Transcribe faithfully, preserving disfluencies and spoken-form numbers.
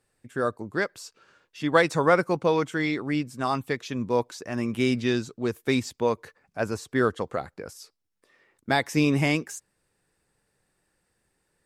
patriarchal grips. She writes heretical poetry, reads nonfiction books, and engages with Facebook as a spiritual practice. Maxine Hanks